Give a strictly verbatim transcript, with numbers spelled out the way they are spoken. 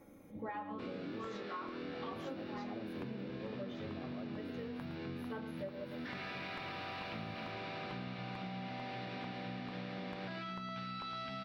Gravel or rock also provides a portion of Olympus's subsurface.